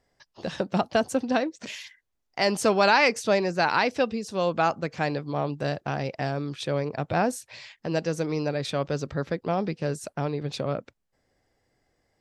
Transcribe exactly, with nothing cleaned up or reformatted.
about that sometimes. And so what I explain is that I feel peaceful about the kind of mom that I am showing up as. And that doesn't mean that I show up as a perfect mom, because I don't even show up